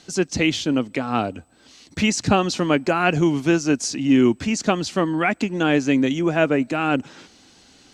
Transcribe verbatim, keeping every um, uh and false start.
visitation of God. Peace comes from a God who visits you. Peace comes from recognizing that you have a God